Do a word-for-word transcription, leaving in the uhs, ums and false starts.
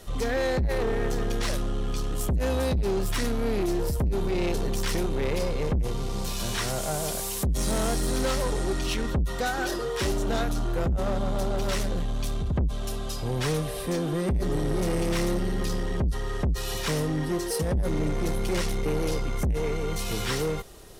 Girl, it's too real, it's too real, it's too real, it's too real. Uh-huh. Hard to know what you got, it's not gone. Oh, if it really is, then you tell me if it did exist.